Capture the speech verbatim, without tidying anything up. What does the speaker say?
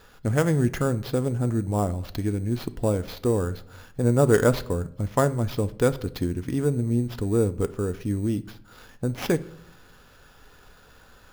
Now, having returned seven hundred miles to get a new supply of stores and another escort, I find myself destitute of even the means to live but for a few weeks, and sick